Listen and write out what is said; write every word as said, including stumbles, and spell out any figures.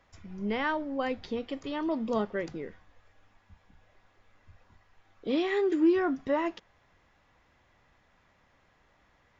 Now I can't get the emerald block right here. And we are back.